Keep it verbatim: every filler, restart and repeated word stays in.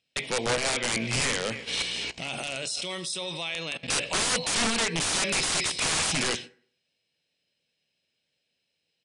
what we're having here. Uh, a storm so violent that all two hundred seventy-six passengers